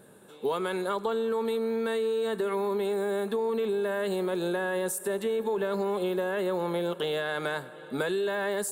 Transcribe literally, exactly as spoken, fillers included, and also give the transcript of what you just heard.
ومن أضل ممن يدعو من دون الله من لا يستجيب له إلى يوم القيامة من لا يستجيب